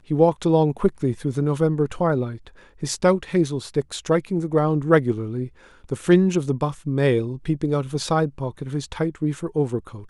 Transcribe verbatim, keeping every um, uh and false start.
He walked along quickly through the November twilight, his stout hazel stick striking the ground regularly, the fringe of the buff mail peeping out of a side pocket of his tight reefer overcoat.